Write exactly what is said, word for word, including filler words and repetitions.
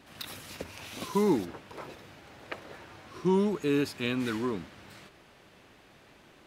Who? Who is in the room?